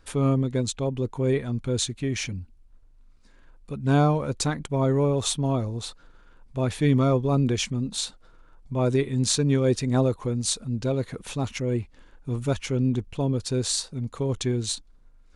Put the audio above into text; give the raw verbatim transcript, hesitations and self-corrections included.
firm against obloquy and persecution. But now attacked by royal smiles, by female blandishments, by the insinuating eloquence and delicate flattery of veteran diplomatists and courtiers,